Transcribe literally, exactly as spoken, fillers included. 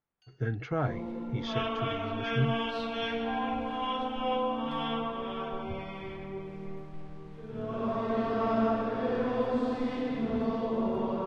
"Then try," he said to the Englishman.